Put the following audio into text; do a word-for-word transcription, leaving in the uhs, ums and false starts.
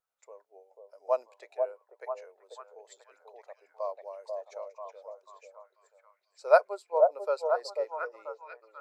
World War. And one particular picture was of horses being caught up in barbed wire as they charged into German position. So that was what in the first place gave me the